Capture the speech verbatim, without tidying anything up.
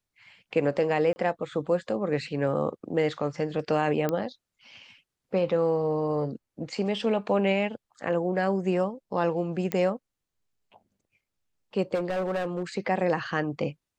que no tenga letra, por supuesto, porque si no me desconcentro todavía más, pero sí me suelo poner algún audio o algún vídeo que tenga alguna música relajante.